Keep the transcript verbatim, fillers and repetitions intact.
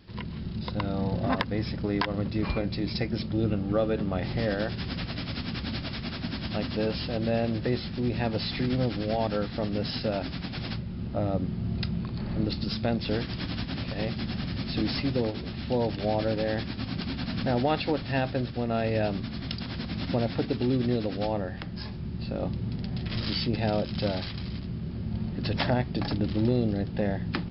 So uh, basically what I'm going to do, going to do is take this balloon and rub it in my hair like this, and then basically we have a stream of water from this uh, um, from this dispenser. Okay, so you see the flow of water there. Now watch what happens when I um, when I put the balloon near the water. So you see how it uh, it's attracted to the balloon right there.